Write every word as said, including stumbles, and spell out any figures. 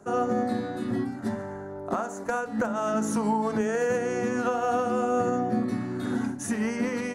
Askatasunera si